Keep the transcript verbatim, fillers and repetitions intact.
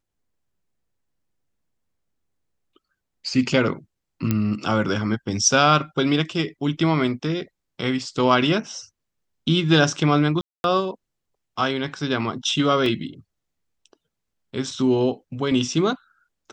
Sí, claro. Mm, a ver, déjame pensar. Pues mira que últimamente he visto varias y de las que más me han gustado hay una que se llama Chiva Baby. Estuvo buenísima.